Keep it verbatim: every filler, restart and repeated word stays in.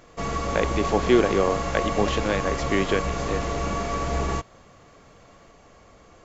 like they fulfill like your like emotional and like spiritual needs, then